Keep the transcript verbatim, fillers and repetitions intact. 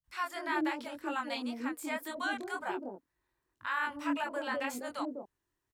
खाजोना दाखिल खालामनायनि खान्थिया जोबोद गोब्राब। आं फाग्ला बोरलांगासिनो दं!